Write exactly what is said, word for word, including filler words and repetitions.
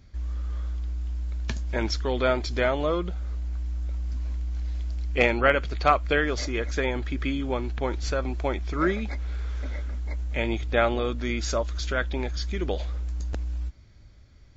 and scroll down to download. And right up at the top there, you'll see X A M P P one point seven point three, and you can download the self-extracting executable.